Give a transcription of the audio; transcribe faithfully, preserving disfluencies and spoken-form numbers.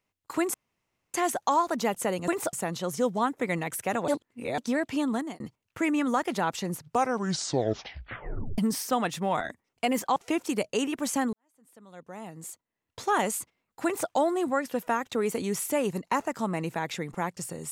Quince has all the jet-setting essentials you'll want for your next getaway. Yeah. European linen, premium luggage options, buttery soft, and so much more. And is all fifty to eighty percent less than similar brands. Plus, Quince only works with factories that use safe and ethical manufacturing practices.